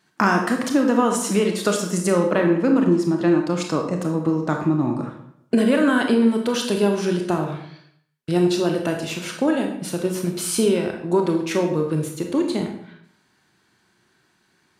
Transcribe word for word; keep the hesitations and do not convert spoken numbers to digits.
А как тебе удавалось верить в то, что ты сделала правильный выбор, несмотря на то, что этого было так много? Наверное, именно то, что я уже летала. Я начала летать еще в школе, и, соответственно, все годы учебы в институте